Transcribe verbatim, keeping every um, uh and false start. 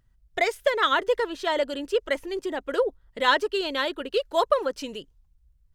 Press తన ఆర్థిక విషయాల గురించి ప్రశ్నించినప్పుడు రాజకీయ నాయకుడికి కోపం వచ్చింది.